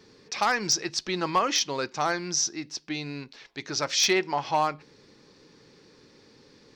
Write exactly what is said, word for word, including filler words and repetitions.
times it's been emotional. At times it's been because I've shared my heart.